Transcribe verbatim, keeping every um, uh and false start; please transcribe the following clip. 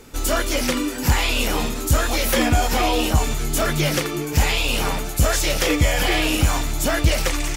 Turkey, ham, turkey, ham, turkey, ham, turkey, ham, turkey,